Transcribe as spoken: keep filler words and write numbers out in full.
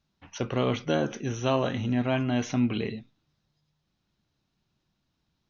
Сопровождают из зала Генеральной Ассамблеи.